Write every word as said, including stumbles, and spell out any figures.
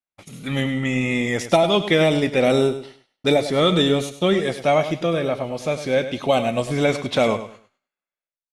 Mi, mi estado queda literal de la ciudad donde yo estoy, está bajito de la famosa ciudad de Tijuana. No sé si la has escuchado.